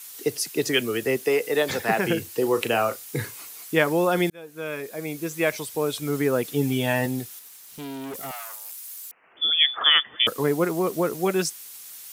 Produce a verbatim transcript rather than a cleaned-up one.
it's it's a good movie. They they it ends up happy. They work it out. Yeah, well, I mean, the, the I mean, this is the actual spoilers for the movie. Like in the end, he. Um, wait, what what what what is?